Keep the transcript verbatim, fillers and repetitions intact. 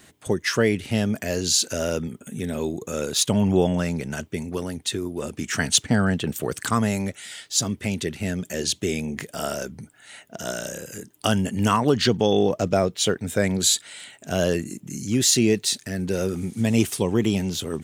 portrayed him as, um, you know, uh, stonewalling and not being willing to uh, be transparent and forthcoming. Some painted him as being uh, uh, unknowledgeable about certain things. Uh, you see it, and uh, many Floridians or